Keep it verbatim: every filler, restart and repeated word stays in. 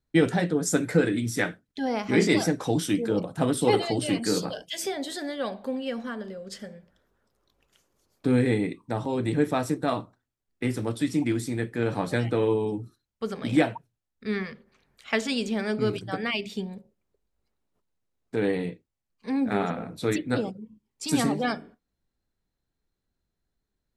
没有太多深刻的印象，对，有一还是点像口水歌吧，他们说的口水对对对，歌吧。是的，它现在就是那种工业化的流程。对，然后你会发现到，诶，怎么最近流行的歌好像都不怎么样。一样？嗯，还是以前的歌比嗯，较对耐听。对嗯，比如说啊，所以那今年，今这些年好像